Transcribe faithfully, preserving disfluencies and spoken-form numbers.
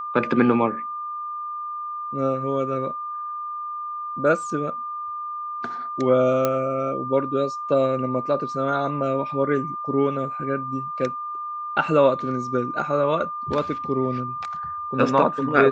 اكلت منه مره. اه هو ده بقى. بس بقى و... وبرضه يا اسطى لما طلعت في ثانوية عامة وحوار الكورونا والحاجات دي كانت أحلى وقت بالنسبة لي. أحلى وقت وقت الكورونا دي، كنا بنقعد في البيت.